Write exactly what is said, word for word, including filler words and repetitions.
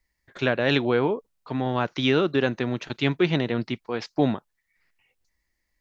clara del huevo como batido durante mucho tiempo y genera un tipo de espuma.